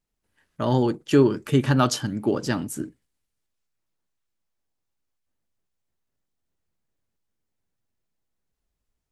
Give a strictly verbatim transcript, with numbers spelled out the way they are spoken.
然后就可以看到成果这样子。